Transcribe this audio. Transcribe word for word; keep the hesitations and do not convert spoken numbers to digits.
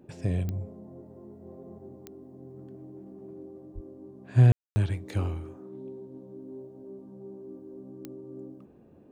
within and letting go.